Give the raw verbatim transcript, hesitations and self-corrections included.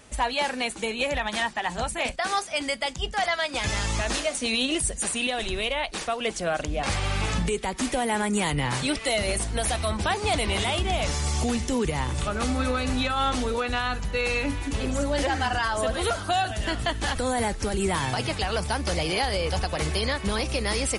A viernes de diez de la mañana hasta las doce. Estamos en De Taquito a la Mañana. Camila Civils, Cecilia Olivera y Paula Echevarría. De Taquito a la Mañana. ¿Y ustedes nos acompañan en el aire? Cultura. Con un muy buen guión, muy buen arte. Y muy buen taparrabo. Se puso hot. Toda la actualidad. Hay que aclararlos tanto. La idea de toda esta cuarentena no es que nadie se